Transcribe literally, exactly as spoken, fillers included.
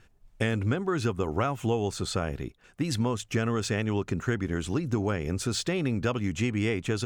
And members of the Ralph Lowell Society, these most generous annual contributors lead the way in sustaining W G B H as